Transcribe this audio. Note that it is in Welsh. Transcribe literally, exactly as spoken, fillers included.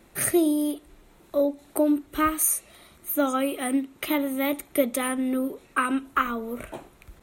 chi o gwmpas ddoe yn cerdded gyda nhw am awr.